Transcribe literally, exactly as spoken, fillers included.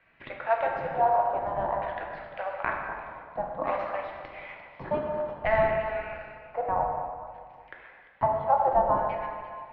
Für den Körper zu hören und generell einfach dazu, darauf achten, dass du ausreichend trinkst. Ähm, genau. Also ich hoffe, da waren schon